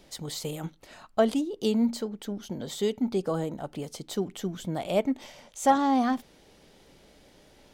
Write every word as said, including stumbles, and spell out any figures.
Museum. Og lige inden to tusind og sytten, det går ind og bliver til to tusind og atten, så har jeg